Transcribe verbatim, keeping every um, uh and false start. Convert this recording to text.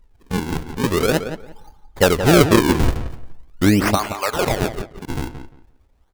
ve terbiye insanları